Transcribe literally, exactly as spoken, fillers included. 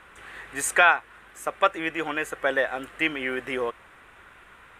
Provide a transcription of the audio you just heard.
जिसका शपथ विधि होने से पहले अंतिम विधि हो।